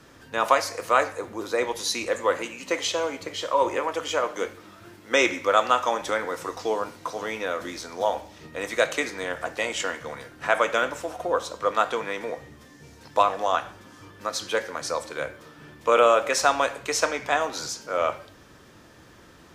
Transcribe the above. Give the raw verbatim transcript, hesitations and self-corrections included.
Now, if I, if I was able to see everybody, hey, you take a shower, you take a shower, oh, everyone took a shower, good. Maybe, but I'm not going to anyway for the chlorine, chlorine uh, reason alone. And if you got kids in there, I dang sure ain't going in. Have I done it before? Of course, but I'm not doing it anymore. Bottom line, I'm not subjecting myself to that. But uh, guess how much? Guess how many pounds is uh,